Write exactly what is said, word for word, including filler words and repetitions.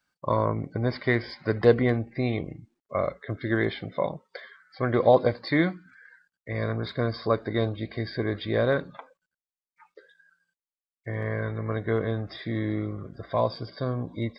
Um, in this case, the Debian theme uh, configuration file. So I'm going to do Alt F two, and I'm just going to select again G K sudo gedit, and I'm going to go into the file system, E